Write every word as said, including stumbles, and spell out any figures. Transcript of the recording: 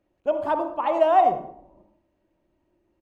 รำคาญมึงไปเลย